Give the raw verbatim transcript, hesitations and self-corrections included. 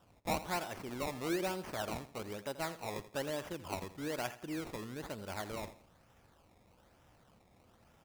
ओथार आशिल्लो मोइरांग शारांत पर्यटकांक आवडटलें अशें भारतीय राष्ट्रीय सैन्य संग्रहालय.